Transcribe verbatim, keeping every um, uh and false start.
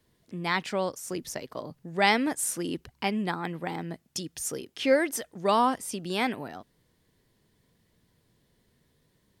natural sleep cycle, R E M sleep, and non-R E M deep sleep. Cured's raw C B N oil.